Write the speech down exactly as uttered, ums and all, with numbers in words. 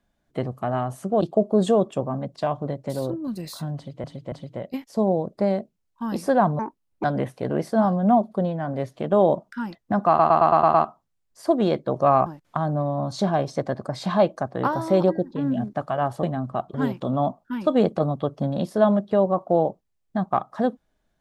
てるから、すごい異国情緒がめっちゃ溢れてるそうですよ感じで、ね。で、で、え、そう。で、はイい。スラムなんですけど、イスラはい。ムの国なんですけど、はい。なんか、ソビエトが、はい。あの、支配してたとか、支配下というか、勢あ力あ、圏にあっうん。たから、そういうなんかルはーい。トの、はい。ソビエトの時にイスラム教がこう、なんか軽